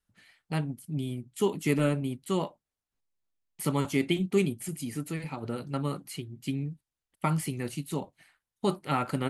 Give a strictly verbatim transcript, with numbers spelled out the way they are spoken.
那你做觉得你做怎么决定对你自己是最好的，那么请尽放心的去做，或啊、可能